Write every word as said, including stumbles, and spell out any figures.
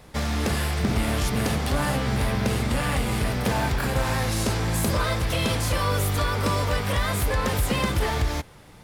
Нежное пламя меняет окрас. Сладкие чувства, губы красного цвета.